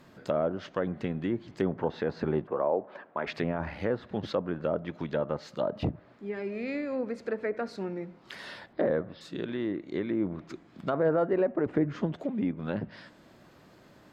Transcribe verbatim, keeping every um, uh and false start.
para entender que tem um processo eleitoral, mas tem a responsabilidade de cuidar da cidade. E aí o vice-prefeito assume? É, se ele, ele, na verdade ele é prefeito junto comigo, né?